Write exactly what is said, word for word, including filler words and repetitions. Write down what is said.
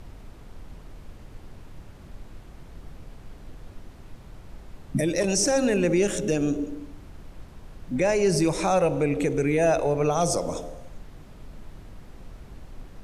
الإنسان اللي بيخدم جايز يحارب بالكبرياء وبالعظمة،